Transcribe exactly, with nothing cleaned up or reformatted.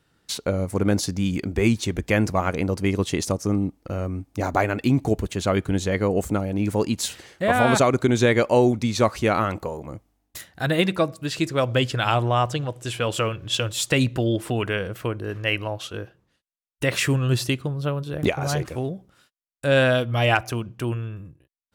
Uh, voor de mensen die een beetje bekend waren in dat wereldje, is dat een um, ja, bijna een inkoppertje, zou je kunnen zeggen. Of nou ja, in ieder geval iets ja. waarvan we zouden kunnen zeggen, oh, die zag je aankomen. Aan de ene kant misschien toch wel een beetje een aderlating, want het is wel zo'n, zo'n stapel voor de, voor de Nederlandse techjournalistiek, om het zo maar te zeggen. Ja, zeker. Uh, maar ja, toen, toen